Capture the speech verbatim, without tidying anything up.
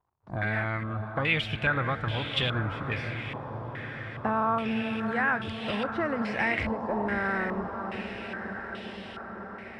Um, kan je eerst vertellen wat de Hot Challenge is? Um, ja, de Hot Challenge is eigenlijk een... Uh,